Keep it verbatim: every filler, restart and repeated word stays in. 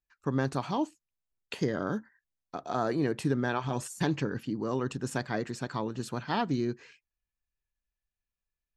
for mental health care, uh, you know, to the mental health center, if you will, or to the psychiatry, psychologist, what have you,